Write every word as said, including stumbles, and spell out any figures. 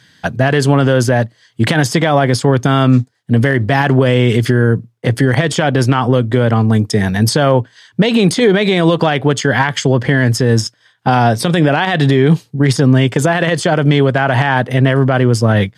That is one of those that you kind of stick out like a sore thumb in a very bad way if your if your headshot does not look good on LinkedIn. And so making two, making it look like what your actual appearance is, uh, something that I had to do recently because I had a headshot of me without a hat and everybody was like,